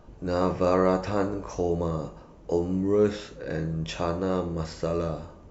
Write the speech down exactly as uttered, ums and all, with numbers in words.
Navratan Korma Omurice and Chana Masala